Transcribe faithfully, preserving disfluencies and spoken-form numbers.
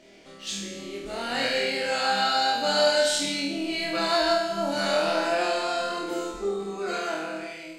Shri Bhairava Shiva Hara Mukurai